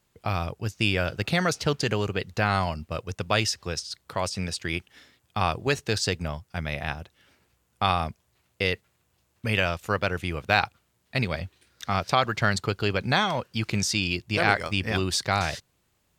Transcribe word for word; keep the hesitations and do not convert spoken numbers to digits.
uh, with the uh, the camera's tilted a little bit down, but with the bicyclists crossing the street uh, with the signal, I may add, uh, it made a for a better view of that. Anyway, uh, Todd returns quickly, but now you can see the act, the yeah. blue sky.